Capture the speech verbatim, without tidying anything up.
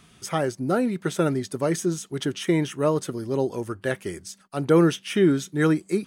as high as ninety percent on these devices, which have changed relatively little over decades. On Donors Choose, nearly eight